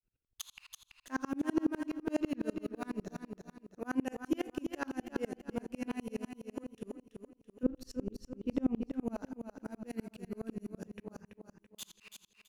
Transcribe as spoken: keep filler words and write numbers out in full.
Kaka mege ma gibedo i lobo Rwanda. Rwanda tye ki kaka adek ma gin aye Hutu, Tutsi ki dong Twa ma bene kilwongo ni Batwa.